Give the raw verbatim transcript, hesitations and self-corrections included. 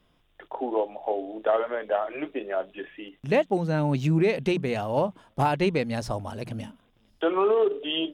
တစ်ခုတော့မဟုတ်ဘူးဒါပေမဲ့ဒါအနုပညာပစ္စည်းလက်ပုံစံကိုယူတဲ့အတိတ်ပဲရောဘာအတိတ်ပဲများဆောင်ပါလဲခင်ဗျကျွန်တော်တို့ဒီ